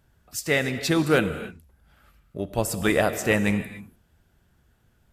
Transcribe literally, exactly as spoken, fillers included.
Outstanding children, or possibly outstanding